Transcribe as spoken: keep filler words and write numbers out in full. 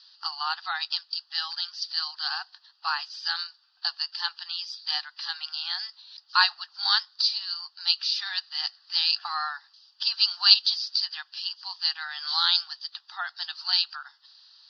A lot of our empty buildings filled up by some of the companies that are coming in. I would want to make sure that they are giving wages to their people that are in line with the Department of Labor.